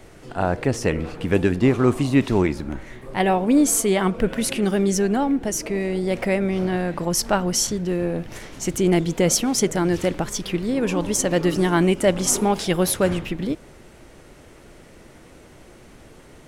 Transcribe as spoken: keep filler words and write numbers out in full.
À Cassel, qui va devenir l'Office du tourisme. Alors oui, c'est un peu plus qu'une remise aux normes parce qu'il y a quand même une grosse part aussi de... C'était une habitation, c'était un hôtel particulier. Aujourd'hui, ça va devenir un établissement qui reçoit du public.